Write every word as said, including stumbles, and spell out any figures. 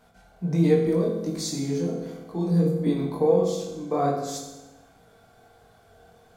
The epileptic seizure could have been caused by the